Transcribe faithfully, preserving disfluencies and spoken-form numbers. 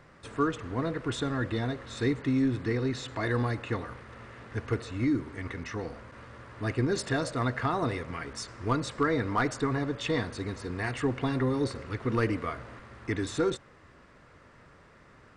First one hundred percent organic, safe to use daily spider mite killer that puts you in control. Like in this test on a colony of mites. One spray and mites don't have a chance against the natural plant oils and liquid ladybug. It is so